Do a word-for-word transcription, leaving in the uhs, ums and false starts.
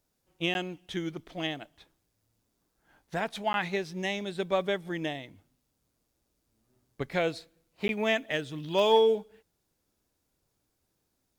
into the planet. That's why his name is above every name. Because he went as low